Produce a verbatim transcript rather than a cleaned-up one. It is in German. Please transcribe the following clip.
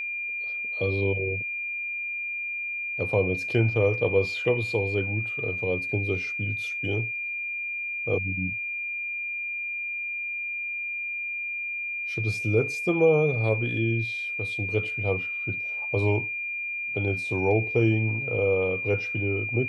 Also, ja, vor allem als Kind halt, aber es, ich glaube, es ist auch sehr gut, einfach als Kind solche Spiele zu spielen. Ähm, ich glaube, das letzte Mal habe ich, was für ein Brettspiel habe ich gespielt? Also, wenn jetzt so Role-Playing, äh, Brettspiele